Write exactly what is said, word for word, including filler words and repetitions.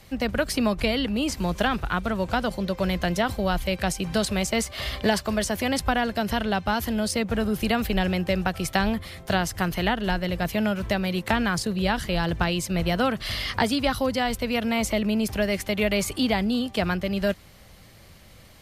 próximo que él mismo, Trump, ha provocado junto con Netanyahu hace casi dos meses. Las conversaciones para alcanzar la paz no se producirán finalmente en Pakistán tras cancelar la delegación norteamericana su viaje al país mediador. Allí viajó ya este viernes el ministro de Exteriores iraní, que ha mantenido